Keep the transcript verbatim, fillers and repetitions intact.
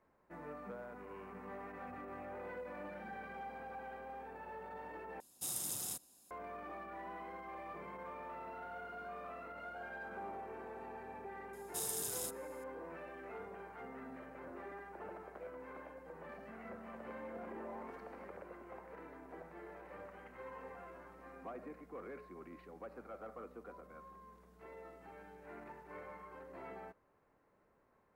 Vai ter que correr, senhor Isham. Vai se atrasar para o seu casamento.